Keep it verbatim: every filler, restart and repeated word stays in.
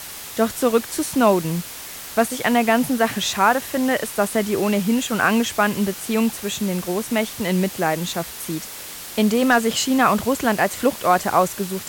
Doch zurück zu Snowden. Was ich an der ganzen Sache schade finde, ist, dass er die ohnehin schon angespannten Beziehungen zwischen den Großmächten in Mitleidenschaft zieht. Indem er sich China und Russland als Fluchtorte ausgesucht